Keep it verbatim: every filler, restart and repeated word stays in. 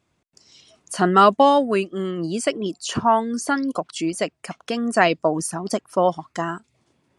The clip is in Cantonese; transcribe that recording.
陳茂波會晤以色列創新局主席及經濟部首席科學家